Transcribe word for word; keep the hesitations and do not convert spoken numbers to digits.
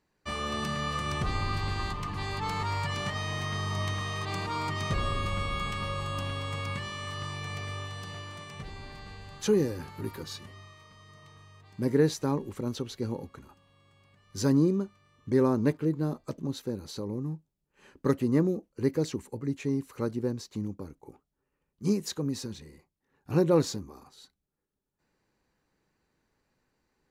Co je Ricassi? Maigret stál u francouzského okna. Za ním byla neklidná atmosféra salonu, proti němu Ricassův obličej v chladivém stínu parku. Nic, komisaři, hledal jsem vás.